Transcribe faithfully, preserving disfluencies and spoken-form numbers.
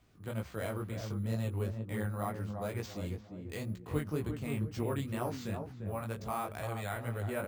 gonna forever be cemented with Aaron Rodgers' legacy, and quickly became Jordy Nelson, one of the top. I mean, I remember he had